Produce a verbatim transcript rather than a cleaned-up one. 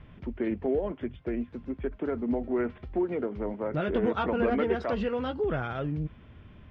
tutaj połączyć te instytucje, które by mogły wspólnie rozwiązać. No ale to był apel Rady Miasta Zielona Góra.